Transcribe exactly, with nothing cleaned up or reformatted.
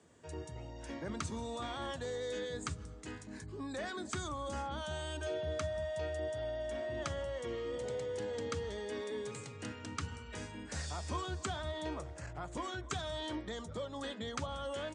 Them two hardest. Them two hardest. A full time, a full time. Them done with the war and